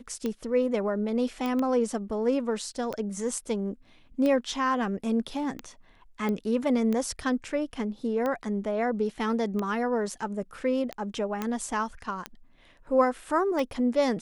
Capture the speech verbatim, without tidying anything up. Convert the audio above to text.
sixty-three, there were many families of believers still existing near Chatham in Kent, and even in this country can here and there be found admirers of the creed of Joanna Southcott, who are firmly convinced